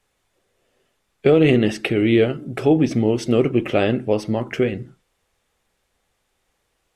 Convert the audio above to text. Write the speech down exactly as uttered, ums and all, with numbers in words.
Early in his career, Colby's most notable client was Mark Twain.